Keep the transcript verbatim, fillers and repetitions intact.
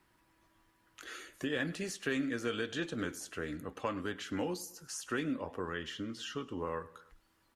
The empty string is a legitimate string, upon which most string operations should work.